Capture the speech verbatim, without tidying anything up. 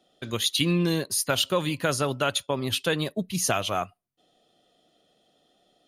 Gościnny Staszkowi kazał dać pomieszczenie u pisarza.